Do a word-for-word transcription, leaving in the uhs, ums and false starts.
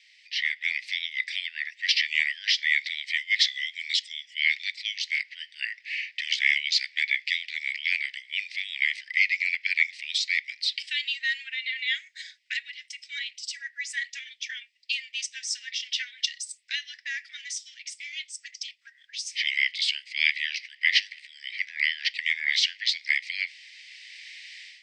She had been a fellow at Colorado Christian University until a few weeks ago when the school quietly closed that program. Tuesday, Ellis admitted guilt in Atlanta to one felony for aiding and abetting false statements. If I knew then what I know now, I would have declined to represent Donald Trump in these post-election challenges. I look back on this whole experience with deep remorse. She'll have to serve five years probation, perform one hundred hours community service, and pay five